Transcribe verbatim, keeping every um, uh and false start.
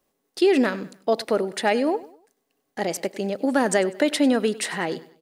Tiež nám odporúčajú, respektíve uvádzajú pečeňový čaj.